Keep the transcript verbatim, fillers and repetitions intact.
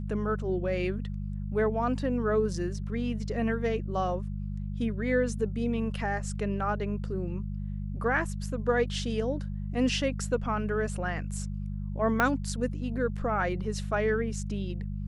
the myrtle waved, where wanton roses breathed enervate love. He rears the beaming casque and nodding plume, grasps the bright shield, and shakes the ponderous lance, or mounts with eager pride his fiery steed,